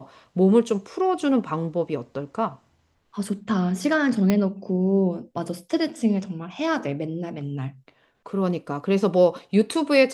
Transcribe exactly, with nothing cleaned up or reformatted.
몸을 좀 풀어주는 방법이 어떨까? 아, 좋다. 시간을 정해놓고, 맞아. 스트레칭을 정말 해야 돼. 맨날 맨날. 그러니까. 그래서 뭐 유튜브에